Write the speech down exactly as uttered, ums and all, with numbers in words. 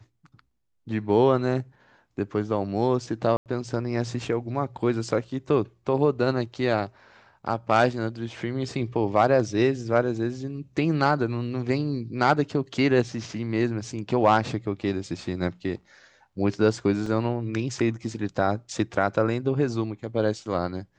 de boa, né? Depois do almoço e tava pensando em assistir alguma coisa, só que tô, tô rodando aqui a, a página do streaming, assim, pô, várias vezes, várias vezes e não tem nada, não, não vem nada que eu queira assistir mesmo, assim, que eu acho que eu queira assistir, né? Porque muitas das coisas eu não nem sei do que se, tá, se trata, além do resumo que aparece lá, né?